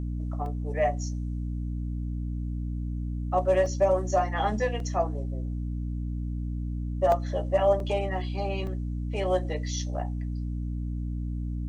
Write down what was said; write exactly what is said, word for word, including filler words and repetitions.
in Konkurrenz. Aber es wollen seine anderen Talmiden, welche wollen gehen heim, vielen geschleppt.